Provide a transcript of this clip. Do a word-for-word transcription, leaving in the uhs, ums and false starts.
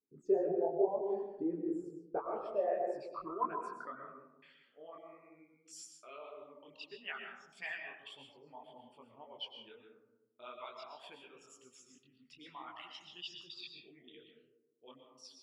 Ein Zellmorpher, der es darstellt, sich klonen zu können. Und, äh, und ich bin ja ein Fan schon so mal von, von Horrorspielen, äh, weil ich auch finde, dass es das mit diesem Thema richtig, richtig, richtig gut umgeht. Und